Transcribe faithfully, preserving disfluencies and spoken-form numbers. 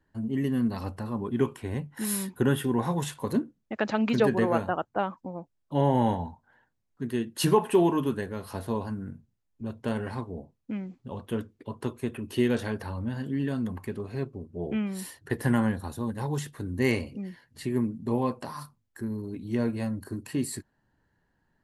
한 일, 이 년 나갔다가 뭐 이렇게 음, 그런 식으로 하고 싶거든? 약간 근데 장기적으로 왔다 내가, 갔다. 어, 어, 근데 직업적으로도 내가 가서 한 몇 달을 하고, 음, 어쩔, 어떻게 좀 기회가 잘 닿으면 한 일 년 넘게도 해보고, 음, 베트남을 가서 이제 하고 싶은데, 음, 지금 너가 딱 그 이야기한 그 케이스,